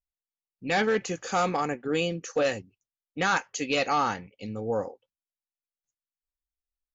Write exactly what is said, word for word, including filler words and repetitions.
Never to come on a green twig, not to get on in the world.